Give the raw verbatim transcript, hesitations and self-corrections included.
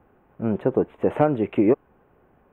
うん、ちょっとちっちゃい。さんじゅうきゅうよ。